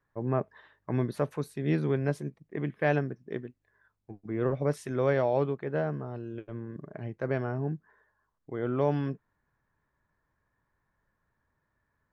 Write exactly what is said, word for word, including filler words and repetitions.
هما هما بيصفوا السي فيز، والناس اللي بتتقبل فعلا بتتقبل، وبيروحوا بس اللي هو يقعدوا كده مع اللي هيتابع معاهم ويقول لهم